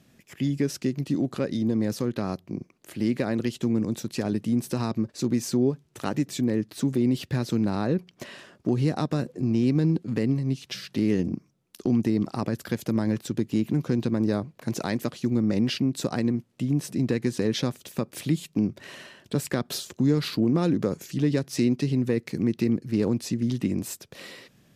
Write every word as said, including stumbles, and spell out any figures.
Krieges gegen die Ukraine mehr Soldaten. Pflegeeinrichtungen und soziale Dienste haben sowieso traditionell zu wenig Personal. Woher aber nehmen, wenn nicht stehlen? Um dem Arbeitskräftemangel zu begegnen, könnte man ja ganz einfach junge Menschen zu einem Dienst in der Gesellschaft verpflichten. Das gab es früher schon mal über viele Jahrzehnte hinweg mit dem Wehr- und Zivildienst.